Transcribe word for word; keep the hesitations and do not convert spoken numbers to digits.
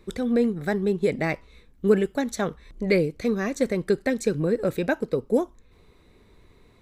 thông minh, văn minh hiện đại, nguồn lực quan trọng để Thanh Hóa trở thành cực tăng trưởng mới ở phía Bắc của Tổ quốc.